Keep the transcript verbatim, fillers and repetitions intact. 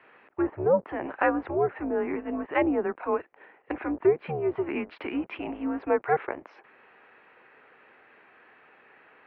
With Milton, I was more familiar than with any other poet, and from thirteen years of age to eighteen, he was my preference.